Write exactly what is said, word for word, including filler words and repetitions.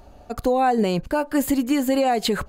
актуальной, как и среди зрячих.